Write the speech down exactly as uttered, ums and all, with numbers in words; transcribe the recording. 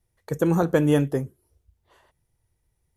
que estemos al pendiente.